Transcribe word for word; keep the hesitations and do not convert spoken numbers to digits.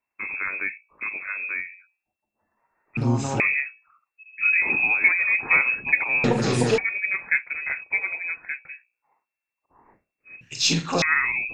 No, no. Circolare.